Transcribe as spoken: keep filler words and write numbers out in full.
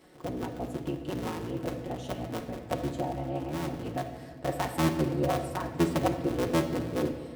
माता सिटी के मांगी बट्टा शहर में कभी जा रहे हैं मंडी तक प्रशासन के लिए और साथ ही शहर के लोगों के लिए